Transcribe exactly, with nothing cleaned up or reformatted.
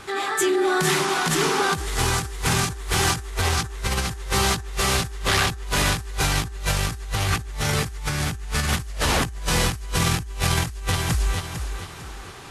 Dis-moi, dis-moi.